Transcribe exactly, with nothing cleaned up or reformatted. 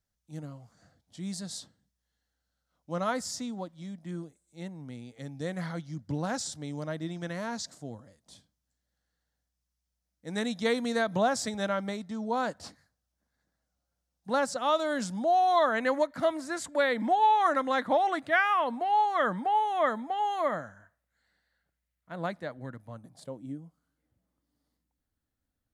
you know, Jesus, when I see what you do in me and then how you bless me when I didn't even ask for it. And then he gave me that blessing that I may do what? Bless others more. And then what comes this way? More. And I'm like, holy cow, more, more, more. I like that word abundance, don't you?